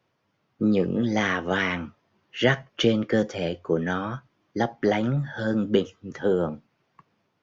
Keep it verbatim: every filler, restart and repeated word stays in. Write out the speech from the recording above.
Những là vàng rắc trên cơ thể của nó lấp lánh hơn bình thường